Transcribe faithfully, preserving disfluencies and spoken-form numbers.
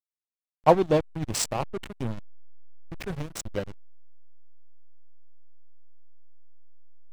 I would love for you to stop what you're doing, put your hands together,